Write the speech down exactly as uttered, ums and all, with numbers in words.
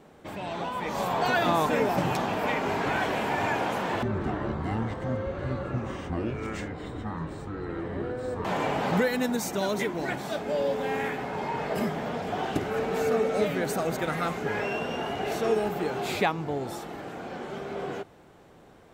Written in the stars it was. So obvious that was going to happen. So obvious. Shambles.